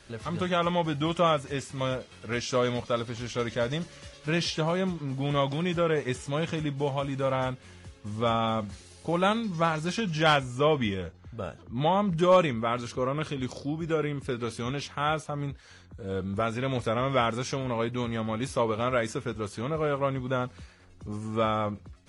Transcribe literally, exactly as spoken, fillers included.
همونطور که الان ما به دو تا از اسم رشته‌های مختلفش اشاره کردیم، رشته‌های گوناگونی داره، اسمای خیلی باحالی دارن و کلاً ورزش جذابیه. بله. ما هم داریم ورزشکاران خیلی خوبی داریم، فدراسیونش هست. همین وزیر محترم ورزشمون آقای دنیامالی سابقا رئیس فدراسیون قایقرانی بودن و